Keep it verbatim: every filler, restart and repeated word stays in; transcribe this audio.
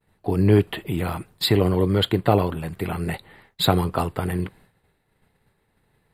kuin nyt, ja silloin on ollut myöskin taloudellinen tilanne samankaltainen.